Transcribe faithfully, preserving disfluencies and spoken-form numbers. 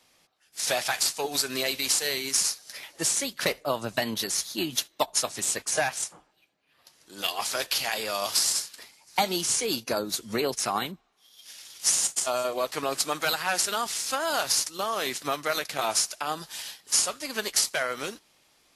Fairfax Falls and the A B Cs. The secret of Avengers' huge box office success. Laugh Chaos. M E C goes real time. So, welcome along to Mumbrella House and our first live Mumbrella cast. Um, something of an experiment.